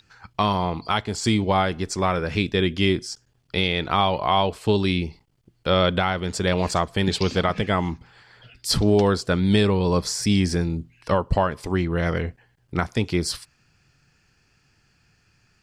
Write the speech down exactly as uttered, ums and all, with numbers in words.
Um, I can see why it gets a lot of the hate that it gets, and I'll I'll fully uh, dive into that once I finish with it. I think I'm towards the middle of season or part three rather, and I think it's